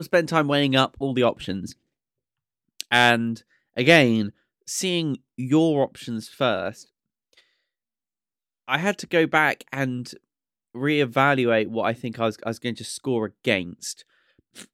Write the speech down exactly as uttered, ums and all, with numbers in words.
spend time weighing up all the options. And again, seeing your options first, I had to go back and reevaluate what I think I was I was going to score against.